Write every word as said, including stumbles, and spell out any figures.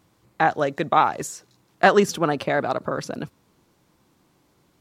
at like goodbyes, at least when I care about a person.